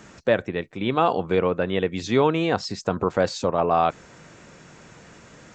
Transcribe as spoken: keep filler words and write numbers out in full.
esperti del clima, ovvero Daniele Visioni, assistant professor alla